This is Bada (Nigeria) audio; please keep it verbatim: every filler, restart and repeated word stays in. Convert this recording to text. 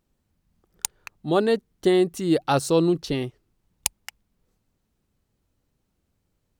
Mone centi asonu cen.